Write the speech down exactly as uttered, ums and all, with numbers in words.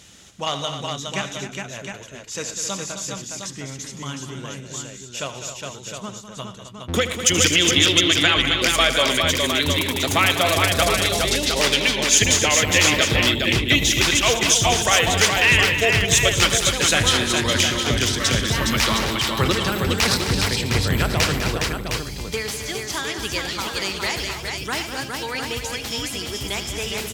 While London's Gatwick Airport says some passengers experienced minor delays. Charles, Charles, London. Quick, choose a meal deal with McValue. The five dollar Mexican meal deal, the five dollar McDouble, or the new six dollar Daily Double. Each with its own soul fries and four-piece split nuggets. This actually is a rush. I'm just excited for McDonald's. For limited time, for limited time, not dollar, not dollar. There's still time to get holiday ready. Right Rug Flooring makes it easy with next day.